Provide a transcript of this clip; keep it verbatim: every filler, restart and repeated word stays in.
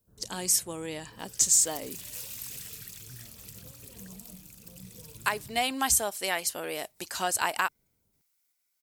Ice Warrior had to say. I've named myself the Ice Warrior because I